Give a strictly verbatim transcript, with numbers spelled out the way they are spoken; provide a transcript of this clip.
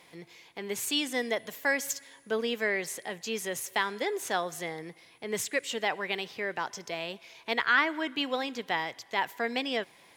and the season that the first believers of Jesus found themselves in, in the scripture that we're going to hear about today. And I would be willing to bet that for many of